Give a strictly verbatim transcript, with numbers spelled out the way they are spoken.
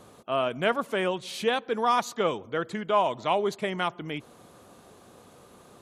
Uh, never failed. Shep and Roscoe, their two dogs, always came out to meet.